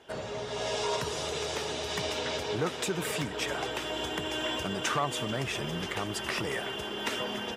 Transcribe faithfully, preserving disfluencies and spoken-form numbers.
Look to the future, and the transformation becomes clear.